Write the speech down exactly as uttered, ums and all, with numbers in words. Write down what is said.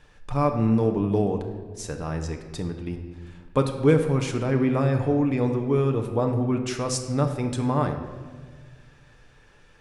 "Pardon, noble lord," said Isaac timidly, "but wherefore should I rely wholly on the word of one who will trust nothing to mine?"